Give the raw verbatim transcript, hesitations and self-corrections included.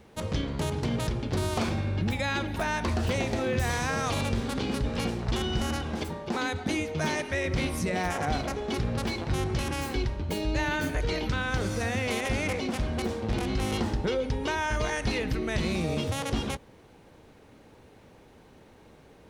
네가 밤이 came around My beat by baby child Down to get my thing Look my right here to me